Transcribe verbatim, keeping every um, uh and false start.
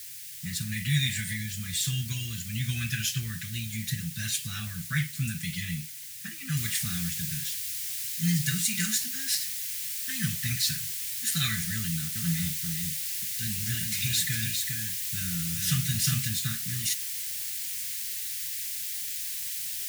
And so when I do these reviews, my sole goal is when you go into the store to lead you to the best flower right from the beginning. How do you know which flower is the best? And is Do-Si-Dos the best? I don't think so. This flower is really not really made for me. It doesn't really it taste good. Tastes good. The uh, something something's not really...